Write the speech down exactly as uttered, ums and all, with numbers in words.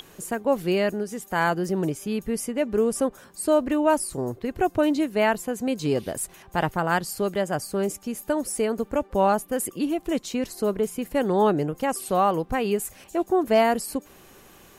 Governos, estados e municípios se debruçam sobre o assunto e propõem diversas medidas para falar sobre as ações que estão sendo propostas e refletir sobre esse fenômeno que assola o país. Eu converso